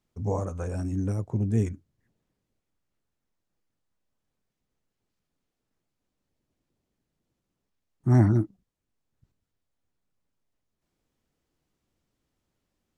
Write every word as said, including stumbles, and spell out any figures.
Bu arada yani illa kuru değil. Hı hı.